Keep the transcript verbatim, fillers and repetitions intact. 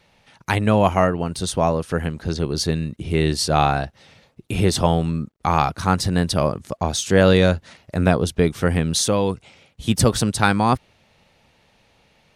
I know a hard one to swallow for him because it was in his uh, his home uh, continent of Australia, and that was big for him. So he took some time off.